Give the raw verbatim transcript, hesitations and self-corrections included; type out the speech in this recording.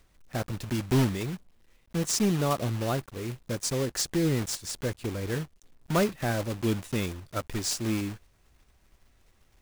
happened to be booming, and it seemed not unlikely that so experienced a speculator might have a good thing up his sleeve.